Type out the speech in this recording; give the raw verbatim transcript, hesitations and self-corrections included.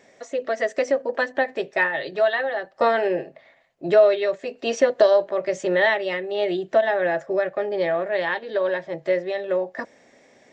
Sí, pues es que si ocupas practicar. Yo la verdad con yo yo ficticio todo porque sí me daría miedito la verdad jugar con dinero real y luego la gente es bien loca.